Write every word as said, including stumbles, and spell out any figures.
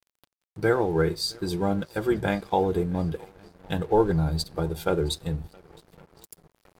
Barrel Race is run every bank holiday Monday and organized by the Feathers Inn.